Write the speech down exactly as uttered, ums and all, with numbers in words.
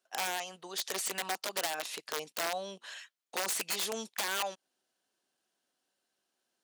a indústria cinematográfica. Então, consegui juntar um